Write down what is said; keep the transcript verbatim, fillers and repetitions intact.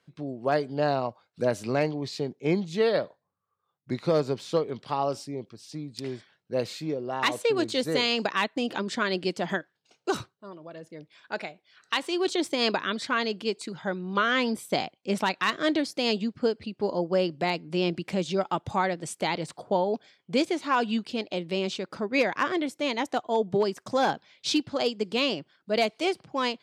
people right now that's languishing in jail because of certain policy and procedures that she allowed. I see to what exist. You're saying, but I think I'm trying to get to her. I don't know what that's giving. Okay. I see what you're saying, but I'm trying to get to her mindset. It's like, I understand you put people away back then because you're a part of the status quo. This is how you can advance your career. I understand that's the old boys club. She played the game. But at this point,